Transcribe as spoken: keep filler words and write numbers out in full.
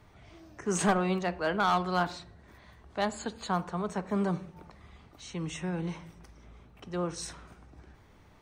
Kızlar oyuncaklarını aldılar. Ben sırt çantamı takındım. Şimdi şöyle gidiyoruz.